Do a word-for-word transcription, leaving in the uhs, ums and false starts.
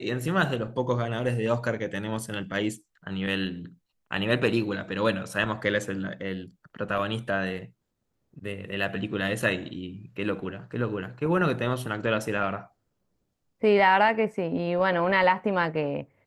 y encima es de los pocos ganadores de Oscar que tenemos en el país a nivel, a nivel película, pero bueno, sabemos que él es el, el protagonista de, de, de la película esa y, y qué locura, qué locura. Qué bueno que tenemos un actor así, la verdad. Sí, la verdad que sí. Y bueno, una lástima que,